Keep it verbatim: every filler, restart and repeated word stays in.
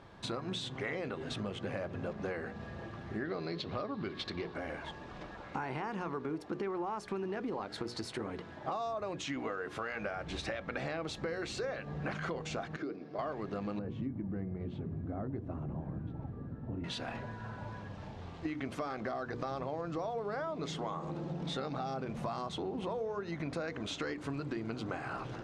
Something scandalous must have happened up there. You're gonna need some hover boots to get past. I had hover boots, but they were lost when the Nebulox was destroyed. Oh, don't you worry, friend. I just happen to have a spare set. Now, of course, I couldn't part with them unless you could bring me some Gargathon horns. What do you say? You can find Gargathon horns all around the swamp. Some hide in fossils, or you can take them straight from the demon's mouth.